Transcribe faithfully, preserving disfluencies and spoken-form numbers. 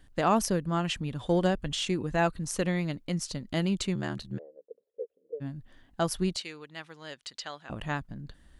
They also admonished me to hold up and shoot without considering an instant any two mounted men, else we two would never live to tell how it happened.